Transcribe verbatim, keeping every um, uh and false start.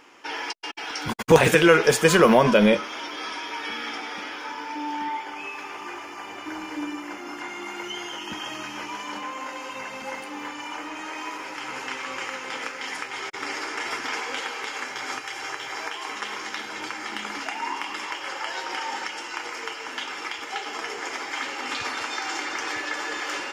Buah, este, lo, este se lo montan, eh.